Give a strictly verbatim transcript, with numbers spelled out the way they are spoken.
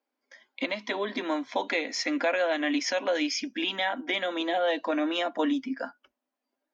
En este último enfoque se encarga de analizar la disciplina denominada economía política.